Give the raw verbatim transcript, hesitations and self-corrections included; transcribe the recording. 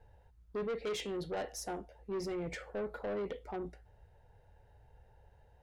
Lubrication is wet sump using a trochoid pump.